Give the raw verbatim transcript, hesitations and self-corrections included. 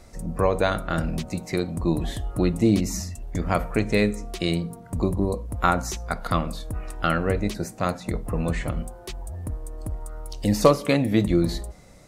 broader and detailed goals. With this, you have created a Google Ads account and ready to start your promotion. In subsequent videos,